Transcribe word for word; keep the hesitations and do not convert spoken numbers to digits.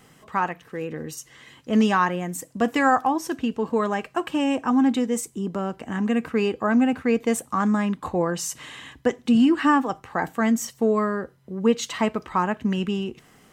product creators in the audience, but there are also people who are like, okay, I want to do this ebook and I'm going to create, or I'm going to create this online course. But do you have a preference for which type of product maybe